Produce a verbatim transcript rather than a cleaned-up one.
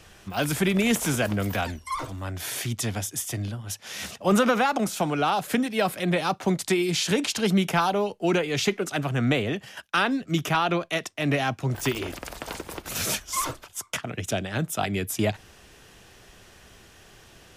Also für die nächste Sendung dann. Oh Mann, Fiete, was ist denn los? Unser Bewerbungsformular findet ihr auf n d r punkt d e schrägstrich mikado oder ihr schickt uns einfach eine Mail an mikado at n d r punkt d e. Das kann doch nicht dein Ernst sein jetzt hier.